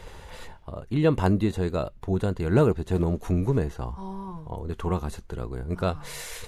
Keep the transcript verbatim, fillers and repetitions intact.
어, 일 년 반 뒤에 저희가 보호자한테 연락을 해서 제가 너무 궁금해서 아. 어, 근데 돌아가셨더라고요. 그러니까 아.